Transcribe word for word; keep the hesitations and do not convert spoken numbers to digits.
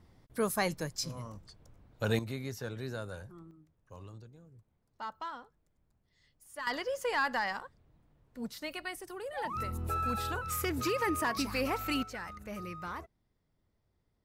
Profile तो अच्छी है, पर इनकी की सैलरी ज्यादा है, प्रॉब्लम तो नहीं होगी। पापा सैलरी से याद आया, पूछने के पैसे थोड़ी ना लगते, पूछ लो। सिर्फ जीवन साथी पे है फ्री चैट। पहले बात